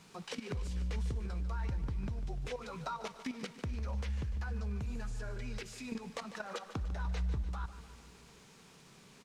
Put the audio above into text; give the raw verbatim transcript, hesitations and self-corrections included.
Kilos, puso ng bayan, binubuo ng bawat Pilipino. Tanongin ang sarili, sino bang karapat dapat